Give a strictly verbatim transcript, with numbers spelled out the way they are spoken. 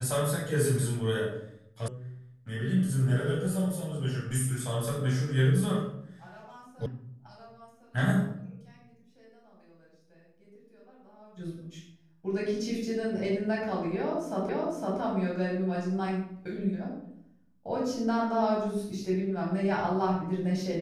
sarımsak gelsin bizim buraya. Ne bileyim bizim nerelerde sarımsağımız meşhur. Bir sürü sarımsak meşhur yerimiz var. Arabansa, arabansa He? durup dururken gidip şeyden alıyorlar işte. Getirtiyorlar daha ucuzmuş. Buradaki çiftçinin elinde kalıyor, satıyor, satamıyor garibim acından ölüyor. O Çin'den daha ucuz işte bilmem ne ya Allah bilir ne şey.